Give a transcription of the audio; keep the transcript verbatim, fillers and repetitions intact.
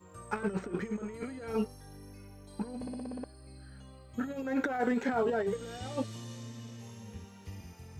อ่านหนังสือพิมพ์วันนี้หรือยังรู้เรื่องนั้นกลายเป็นข่าวใหญ่ไปแล้ว